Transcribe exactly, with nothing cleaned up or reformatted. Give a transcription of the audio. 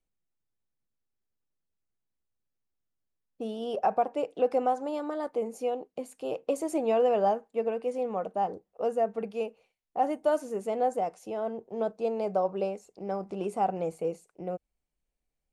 Sí, aparte, lo que más me llama la atención es que ese señor de verdad, yo creo que es inmortal. O sea, porque hace todas sus escenas de acción, no tiene dobles, no utiliza arneses, no